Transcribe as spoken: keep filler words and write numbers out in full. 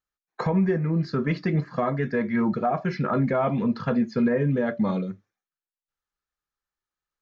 Kommen wir nun zur wichtigen Frage der geographischen Angaben und traditionellen Merkmale.